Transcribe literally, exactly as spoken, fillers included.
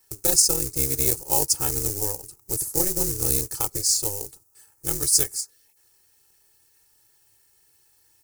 the best-selling D V D of all time in the world, with forty-one million copies sold. Number six.